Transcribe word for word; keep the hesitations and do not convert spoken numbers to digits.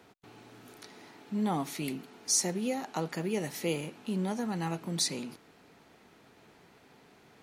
No, fill, sabia el que havia de fer i no demanava consell.